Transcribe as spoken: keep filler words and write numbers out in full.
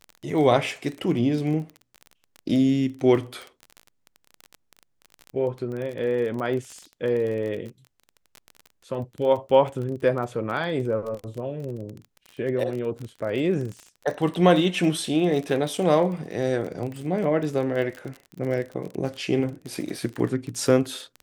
Eu acho que turismo e Porto. Porto, né? É, mas é, são por- portos internacionais, elas vão, chegam em outros países. É Porto Marítimo, sim, é internacional. É, é um dos maiores da América, da América Latina, esse, esse porto aqui de Santos.